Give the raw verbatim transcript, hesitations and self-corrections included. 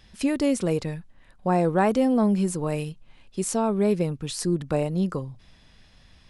A few days later, while riding along his way, he saw a raven pursued by an eagle.